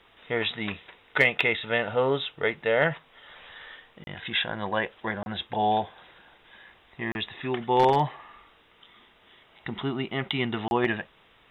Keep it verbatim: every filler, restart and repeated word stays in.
Here's the crankcase vent hose right there. And if you shine the light right on this bowl, here's the fuel bowl, completely empty and devoid of